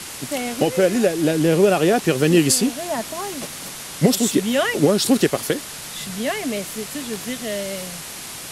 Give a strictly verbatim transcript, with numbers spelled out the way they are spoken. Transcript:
On peut aller la, la, les roues en arrière puis revenir ici. À taille. Moi, je trouve qu'il est bien. Ouais, je trouve qu'il est parfait. Je suis bien, mais c'est, tu sais, je veux dire... Euh...